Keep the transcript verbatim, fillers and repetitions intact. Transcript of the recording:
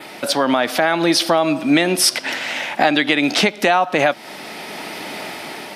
That's where my family's from, Minsk, and they're getting kicked out. They have